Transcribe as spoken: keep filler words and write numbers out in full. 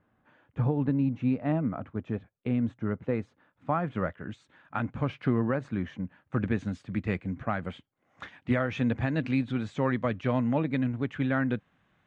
to hold an E G M at which it aims to replace five directors and push through a resolution for the business to be taken private. The Irish Independent leads with a story by John Mulligan in which we learned that